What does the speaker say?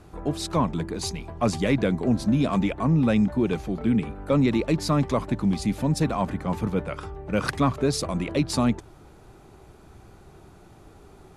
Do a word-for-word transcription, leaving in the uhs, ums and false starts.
of skadelik is nie. As jy dink ons nie aan die aanlyn kode voldoen nie, kan jy die Uitsaai Klagtekommissie van Suid-Afrika verwittig. Rig klagtes aan die Uitsaai